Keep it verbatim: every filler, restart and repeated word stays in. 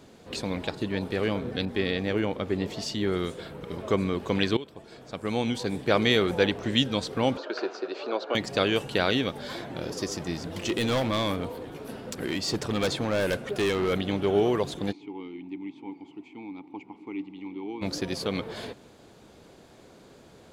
qui sont dans le quartier du N P R U en bénéficient euh, comme, comme les autres. Simplement, nous, ça nous permet d'aller plus vite dans ce plan, puisque c'est des financements extérieurs qui arrivent. Euh, c'est des budgets énormes. Hein. Et cette rénovation-là, elle a coûté euh, un million d'euros. Lorsqu'on est sur une démolition-reconstruction, on approche parfois les dix millions d'euros. Donc c'est des sommes